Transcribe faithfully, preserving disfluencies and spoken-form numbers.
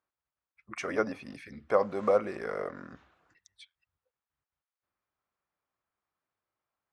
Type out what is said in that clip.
Où tu regardes, il fait, il fait une perte de balles et... euh,